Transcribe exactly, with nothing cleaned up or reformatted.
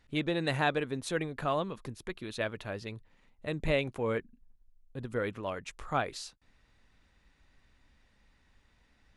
He had been in the habit of inserting a column of conspicuous advertising and paying for it at a very large price.